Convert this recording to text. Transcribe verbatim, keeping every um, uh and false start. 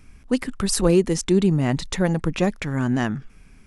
We could persuade this duty man to turn the projector on them.